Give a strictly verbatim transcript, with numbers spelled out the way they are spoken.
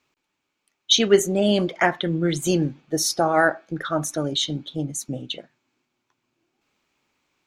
She was named after Murzim, the star in constellation Canis Major.